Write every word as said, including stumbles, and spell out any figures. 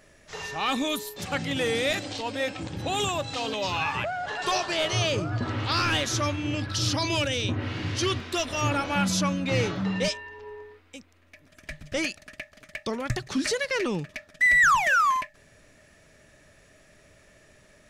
সাহস থাকিলে তবে খোলো তলোয়ার। তবে রে আয় সম্মুখ সমরে, যুদ্ধ কর আমার সঙ্গে। এই তলোয়ারটা খুলছে না কেন?